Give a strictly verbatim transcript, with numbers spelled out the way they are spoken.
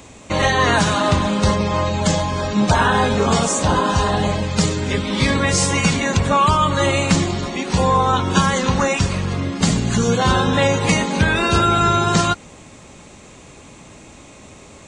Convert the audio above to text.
By your side, if you receive your calling before I awake, could I make it through?